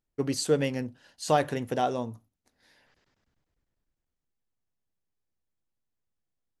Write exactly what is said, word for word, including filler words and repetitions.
you'll be swimming and cycling for that long.